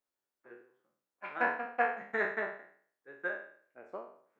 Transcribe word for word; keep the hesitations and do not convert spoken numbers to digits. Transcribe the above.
That's it. That's all.